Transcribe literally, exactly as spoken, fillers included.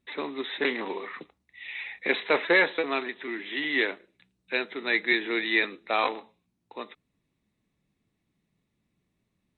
do Senhor. Esta festa na liturgia, tanto na Igreja Oriental quanto